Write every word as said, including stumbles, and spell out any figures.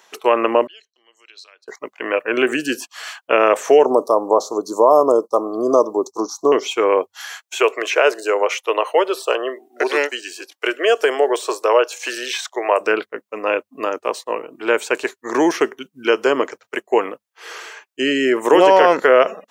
виртуальным объектом и вырезать их, например. Или видеть э, формы там вашего дивана, там не надо будет вручную все, все отмечать, где у вас что находится. Они будут uh-huh. видеть эти предметы и могут создавать физическую модель как бы на, на этой основе. Для всяких игрушек, для демок это прикольно. И вроде Но... как...